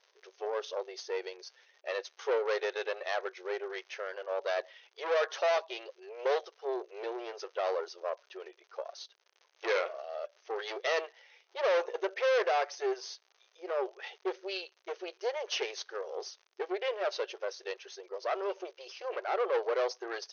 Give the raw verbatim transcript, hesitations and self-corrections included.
divorce, all these savings, and it's prorated at an average rate of return and all that, you are talking multiple millions of dollars of opportunity cost. Yeah. Uh, for you. And, you know, the, the paradox is, you know, if we if we didn't chase girls, if we didn't have such a vested interest in girls, I don't know if we'd be human. I don't know what else there is